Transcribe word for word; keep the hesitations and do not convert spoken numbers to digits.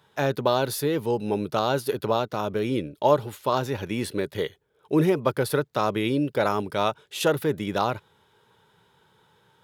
اعتبار سے وہ ممتاز اتباع تابعین اور حفاظ حدیث میں تھے، انہیں بکثرت تابعین کرام کا شرفِ دیدار